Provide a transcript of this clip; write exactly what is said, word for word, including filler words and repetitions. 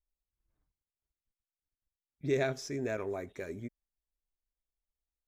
Yeah, I've seen that on like uh, you.